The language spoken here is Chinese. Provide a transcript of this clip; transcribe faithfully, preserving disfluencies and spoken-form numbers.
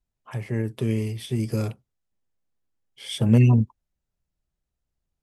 还是对是一个什么样的？